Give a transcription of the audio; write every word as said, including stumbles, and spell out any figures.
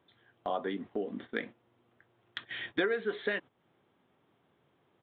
are the important thing. There is a sense